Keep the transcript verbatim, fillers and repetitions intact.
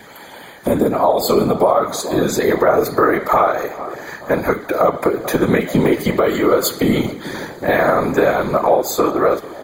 And then also in the box is a Raspberry Pi, and hooked up to the Makey Makey by U S B, and then also the Raspberry